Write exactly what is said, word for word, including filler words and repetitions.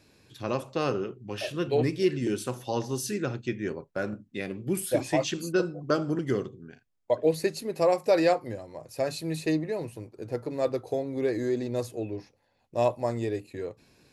taraftarı başına ne Doğru. geliyorsa fazlasıyla hak ediyor. Bak ben yani bu Ya se- haklısın. seçimden ben bunu gördüm yani. Bak o seçimi taraftar yapmıyor ama. Sen şimdi şey biliyor musun? E, takımlarda kongre üyeliği nasıl olur? Ne yapman gerekiyor?